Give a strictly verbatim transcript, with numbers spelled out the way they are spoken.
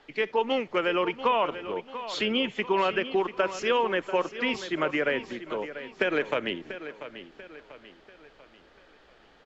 che comunque, ve lo ricordo, significa una decurtazione fortissima di reddito per le famiglie.